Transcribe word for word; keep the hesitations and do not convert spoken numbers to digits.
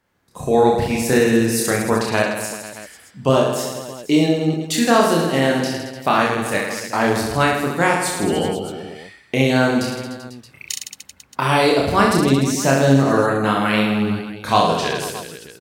choral pieces, string quartets. But in two thousand five and six, I was applying for grad school, and I applied to maybe seven or nine colleges.